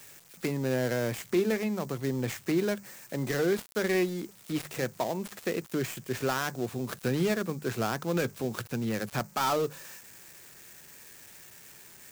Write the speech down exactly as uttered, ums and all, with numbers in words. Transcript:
bei einer Spielerin oder bei einem Spieler eine grössere Diskrepanz gesehen zwischen den Schlägen, die funktionieren und den Schlägen, die nicht funktionieren. Es hat Ball